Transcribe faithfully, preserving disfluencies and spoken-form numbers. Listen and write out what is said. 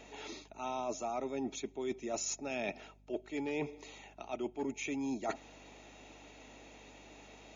a zároveň připojit jasné pokyny a doporučení, jak